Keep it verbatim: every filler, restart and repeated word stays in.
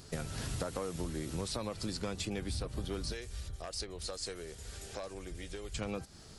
დაკავებული მოსამართლის განჩინების საფუძველზე არსებობს ასევე ფარული ვიდეო ჩანაწერი